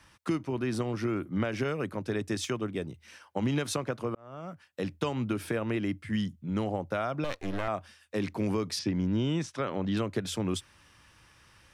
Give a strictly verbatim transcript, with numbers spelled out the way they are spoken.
que pour des enjeux majeurs et quand elle était sûre de le gagner. En dix-neuf cent quatre-vingt-un, elle tente de fermer les puits non rentables et là, elle convoque ses ministres en disant quelles sont nos